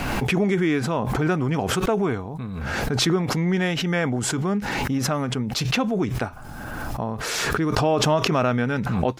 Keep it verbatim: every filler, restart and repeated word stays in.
비공개 회의에서 별다른 논의가 없었다고 해요. 음. 지금 국민의힘의 모습은 이 상황을 좀 지켜보고 있다. 어, 그리고 더 정확히 말하면은 음. 어떤